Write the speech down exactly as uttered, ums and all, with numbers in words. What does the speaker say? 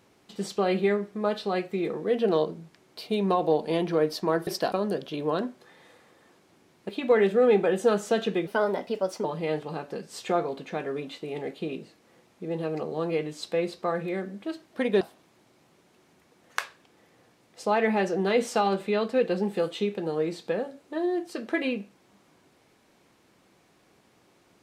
Display here, much like the original T-Mobile Android smartphone, the G one. The keyboard is roomy, but it's not such a big phone that people's small hands will have to struggle to try to reach the inner keys. You even have an elongated space bar here, just pretty good. Slider has a nice solid feel to it, doesn't feel cheap in the least bit, and it's a pretty